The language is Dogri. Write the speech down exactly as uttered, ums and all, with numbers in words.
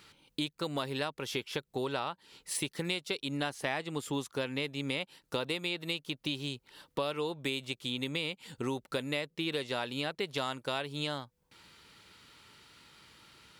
इक महिला प्रशिक्षक कोला सिक्खने च इन्ना सैह्ज मसूस करने दी में कदें मेद नेईं कीती ही, पर ओह् बेयकीनमें रूप कन्नै धीरज आह्लियां ते जानकार हियां।